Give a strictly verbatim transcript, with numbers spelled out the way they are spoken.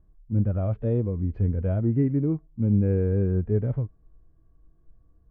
Men der er også dage, hvor vi tænker, der er vi ikke helt endnu, men øh, det er derfor.